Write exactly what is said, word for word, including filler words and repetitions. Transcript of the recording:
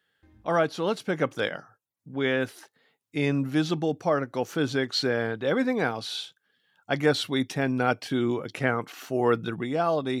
All right, so let's pick up there. With invisible particle physics and everything else, I guess we tend not to account for the reality